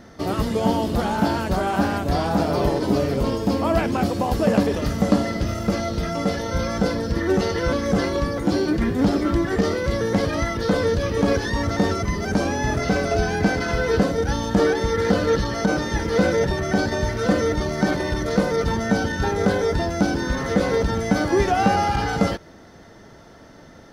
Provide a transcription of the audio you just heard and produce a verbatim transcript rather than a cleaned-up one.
I'm gonna cry, cry, cry all the way home. All right, Michael Ball, play that fiddle.